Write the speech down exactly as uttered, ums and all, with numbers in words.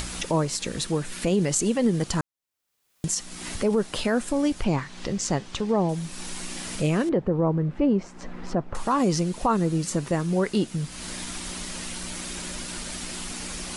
Oysters were famous even in the times. They were carefully packed and sent to Rome. And at the Roman feasts, surprising quantities of them were eaten.